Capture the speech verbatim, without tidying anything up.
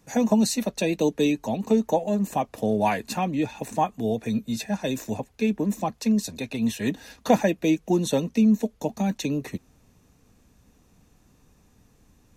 香港嘅司法制度被港區國安法破壞，參與合法和平而且係符合基本法精神嘅競選，卻係被冠上顛覆國家政權。